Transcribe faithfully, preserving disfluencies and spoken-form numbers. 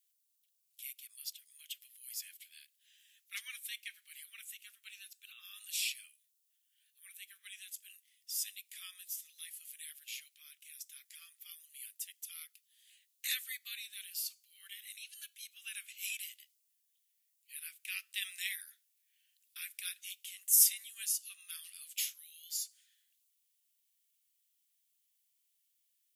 Can't get much, much of a voice after that. But I want to thank everybody. I want to thank everybody that's been on the show. I want to thank everybody that's been sending comments to the life of an average show podcast dot com. Follow me on TikTok. Everybody that has supported, and even the people that have hated, and I've got them there. I've got a continuous amount of trolls